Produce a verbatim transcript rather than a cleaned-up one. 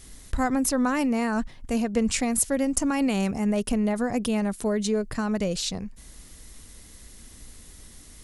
Apartments are mine now. They have been transferred into my name, and they can never again afford you accommodation.